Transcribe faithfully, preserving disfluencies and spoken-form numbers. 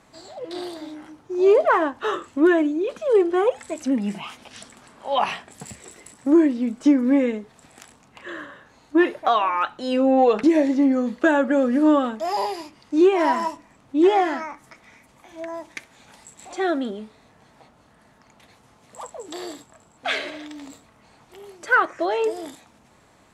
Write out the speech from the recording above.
Yeah. What are you doing, buddy? Let's move you back. Oh. What are you doing? What? Oh, ew. Yeah, you're bad, huh? Yeah. Yeah. Tell me. Talk, boys.